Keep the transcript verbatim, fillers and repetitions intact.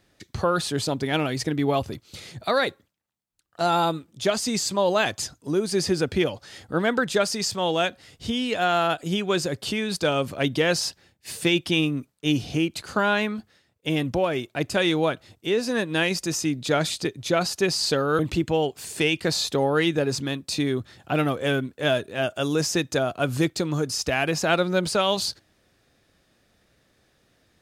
purse or something. I don't know. He's going to be wealthy. All right. Um, Jussie Smollett loses his appeal. Remember Jussie Smollett? He, uh, he was accused of, I guess, faking a hate crime. And boy, I tell you what, isn't it nice to see just, justice served when people fake a story that is meant to, I don't know, um, uh, uh, elicit uh, a victimhood status out of themselves?